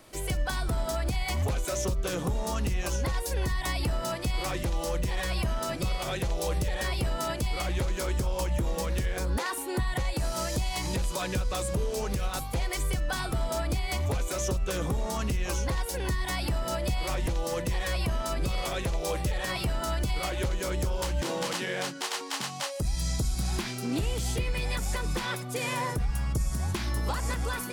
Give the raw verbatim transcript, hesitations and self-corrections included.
все в баллоне. Вася, что ты гонишь? У нас на районе, районе, районе, районе, районе, районе, у нас на районе. Не звонят, а звонят, стены все в баллоне. Вася, что ты гонишь? У нас на районе, районе, районе, районе, районе, районе. Не ищи меня ВКонтакте, в Одноклассниках.